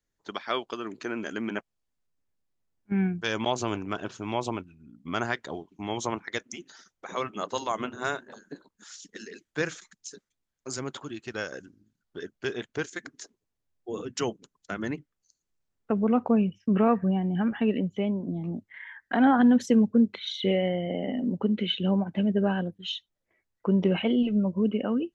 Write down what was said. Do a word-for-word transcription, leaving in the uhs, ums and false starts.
كنت بحاول قدر الامكان ان الم نفسي امم. في معظم الم... في معظم المنهج او في معظم الحاجات دي. بحاول ان اطلع منها البيرفكت، زي ما تقولي كده، البيرفكت جوب، فاهماني؟ طب والله كويس، برافو. يعني اهم حاجة الانسان يعني. انا عن نفسي ما كنتش آه، ما كنتش اللي هو معتمدة بقى على غش. كنت بحل بمجهودي قوي.